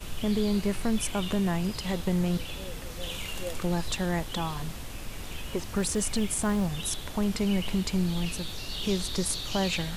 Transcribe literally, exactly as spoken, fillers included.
and the indifference of the night had been maintained when he left her at dawn, his persistent silence pointing the continuance of his displeasure